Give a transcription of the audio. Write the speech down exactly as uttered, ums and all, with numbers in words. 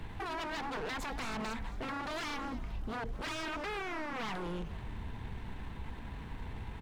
นี่เป็นวันหยุดราชการนะรู้หรือยังหยุดยาวด้วย